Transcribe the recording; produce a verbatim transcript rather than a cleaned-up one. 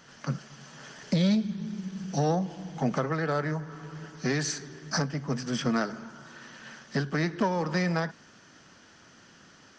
Y o con cargo al erario es anticonstitucional. El proyecto ordena